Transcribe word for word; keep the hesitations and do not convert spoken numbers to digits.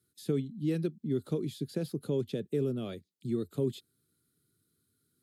So you end up, you're a, co- you're a successful coach at Illinois. You were coach